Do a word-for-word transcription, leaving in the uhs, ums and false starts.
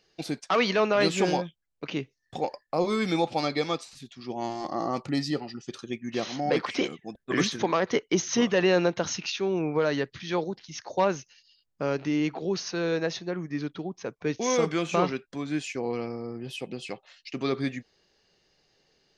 C'est- Ah oui, là on Bien arrive. sûr, euh, moi. Ok. Prends- Ah oui, oui, mais moi, prendre un gamin, tu sais, c'est toujours un, un- un plaisir, hein. Je le fais très régulièrement. Bah Et puis, écoutez, euh, bon, dommage, juste c'est. pour m'arrêter, essayez Voilà. d'aller à une intersection où voilà, il y a plusieurs routes qui se croisent, euh, des grosses euh, nationales ou des autoroutes, ça peut être Ouais, bien sûr, je sympa. vais te poser sur. euh, Bien sûr, bien sûr. Je te pose à côté du